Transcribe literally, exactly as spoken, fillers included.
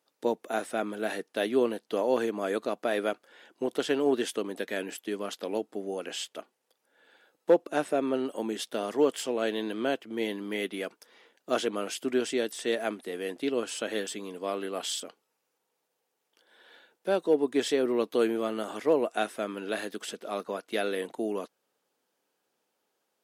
Pop F M lähettää juonettua ohjelmaa joka päivä, mutta sen uutistoiminta käynnistyy vasta loppuvuodesta. Pop F M omistaa ruotsalainen Mad Men Media. Aseman studio sijaitsee M T V:n tiloissa Helsingin Vallilassa. Pääkaupunkiseudulla toimivan Roll F M lähetykset alkavat jälleen kuulua.